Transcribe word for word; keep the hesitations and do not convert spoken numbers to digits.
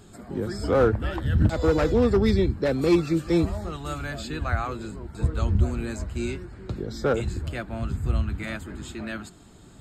Yes, sir. Like, what was the reason that made you think? I was loving that shit. Like, I was just, just dope doing it as a kid. Yes, sir. It just kept on, just foot on the gas with this shit. Never.